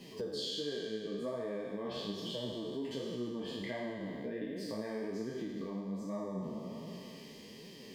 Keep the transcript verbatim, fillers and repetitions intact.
Te trzy rodzaje właśnie sprzętu wówczas były nośnikami tej wspaniałej rozrywki, którą nazwałem